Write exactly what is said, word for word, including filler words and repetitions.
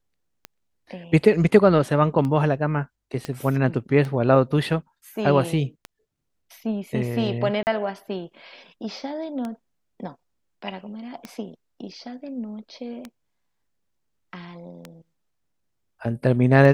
Eh, ¿Viste, viste cuando se van con vos a la cama, que se ponen a tus sí, pies o al lado tuyo? Algo sí, así. sí, sí, sí, Eh, poner algo así. Y ya de noche, no, para comer, a- sí, y ya de noche al, Al terminar